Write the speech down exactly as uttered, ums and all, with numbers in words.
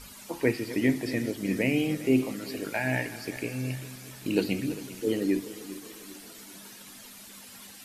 No, pues este, yo empecé en dos mil veinte con un celular y no sé qué, y los invito, vayan a YouTube.